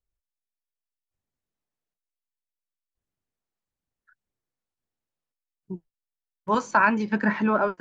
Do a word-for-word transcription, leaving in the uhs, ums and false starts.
بص، عندي فكرة حلوة قوي